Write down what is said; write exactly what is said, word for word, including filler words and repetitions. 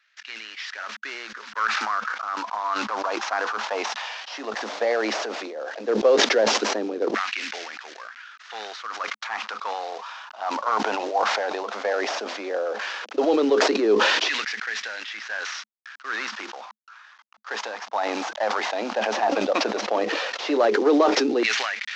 Skinny. She's got a big birthmark um, on the right side of her face. She looks very severe, and they're both dressed the same way that Rocky and Bullwinkle were. Full sort of like tactical, um, urban warfare. They look very severe. The woman looks at you. She looks at Krista and she says, "Who are these people?" Krista explains everything that has happened up to this point. She like reluctantly is like,